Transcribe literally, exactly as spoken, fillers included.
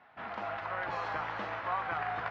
Very well done. Well done.